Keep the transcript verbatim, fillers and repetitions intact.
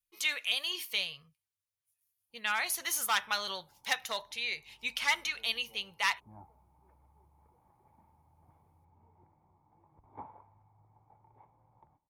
do anything. You know, so this is like my little pep talk to you. You can do anything that... Yeah.